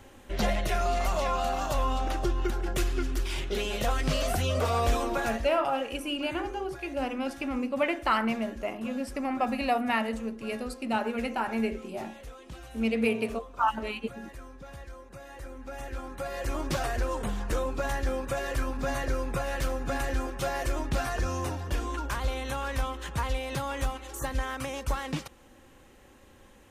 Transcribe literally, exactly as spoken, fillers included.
और इसीलिए ना मतलब उसके घर में उसकी मम्मी को बड़े ताने मिलते हैं, क्योंकि उसके मम्मी पापा की लव मैरिज होती है, तो उसकी दादी बड़े ताने देती है मेरे बेटे को खा गई।